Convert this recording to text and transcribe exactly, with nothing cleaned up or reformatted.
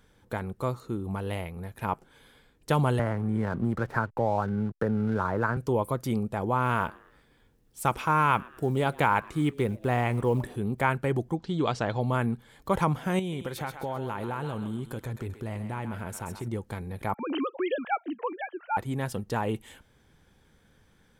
กันก็คือแมลงนะครับเจ้าแมลงเนี่ยมีประชากรเป็นหลายล้านตัวก็จริงแต่ว่าสภาพภูมิอากาศที่เปลี่ยนแปลงรวมถึงการไปบุกรุกที่อยู่อาศัยของมันก็ทำให้ประชากรหลายล้านเหล่านี้เกิดการเปลี่ยนแปลงได้มหาศาลเช่นเดียวกันนะครับที่น่าสนใจ